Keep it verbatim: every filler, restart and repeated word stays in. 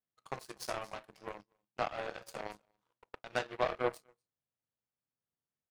constantly sounding like a drum, not a, a tone. And then you've got to go to